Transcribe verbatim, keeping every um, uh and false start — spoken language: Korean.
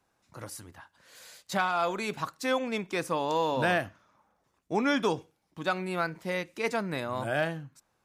그렇습니다. 자, 우리 박재용님께서 네. 오늘도 부장님한테 깨졌네요. 네.